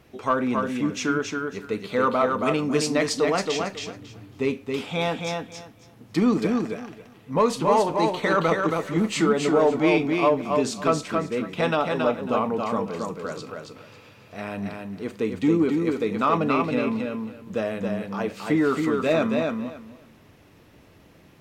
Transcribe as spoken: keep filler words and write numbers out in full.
party in the future, if they care about winning this next election, they can't do that. Most of all, if they care about the future and the well-being of this country, they cannot elect Donald Trump as the president. And if they do, if they nominate him, then I fear for them